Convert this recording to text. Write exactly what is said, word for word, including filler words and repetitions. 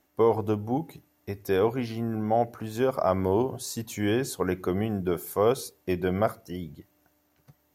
Port-de-Bouc était originellement plusieurs hameaux situés sur les communes de Fos et de Martigues.